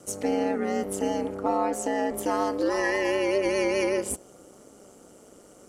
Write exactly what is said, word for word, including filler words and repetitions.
Spirits in corsets and lace.